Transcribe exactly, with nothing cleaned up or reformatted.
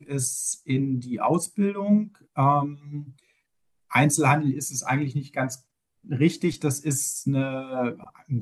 es in die Ausbildung. Ähm, Einzelhandel ist es eigentlich nicht ganz richtig. Das ist eine, ein